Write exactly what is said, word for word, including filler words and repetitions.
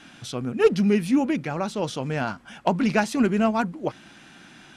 so me ne dwumavi obegaura so so me a obligation no bi na wa